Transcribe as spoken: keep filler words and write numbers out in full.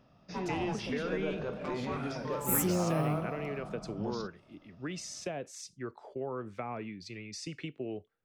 It is very resetting. I don't even know if that's a word. It resets your core values. You know, you see people